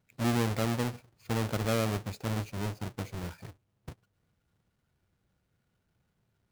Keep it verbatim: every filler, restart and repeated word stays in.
Lillian Randolph fue la encargada de prestarle su voz al personaje.